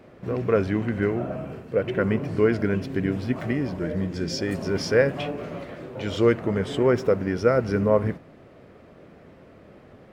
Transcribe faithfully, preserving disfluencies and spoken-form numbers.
Então, o Brasil viveu praticamente dois grandes períodos de crise, dois mil e dezesseis e dois mil e dezessete. dezoito começou a estabilizar, dezenove